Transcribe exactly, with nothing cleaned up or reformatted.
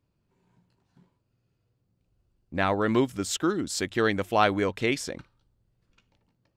Now remove the screws securing the flywheel casing.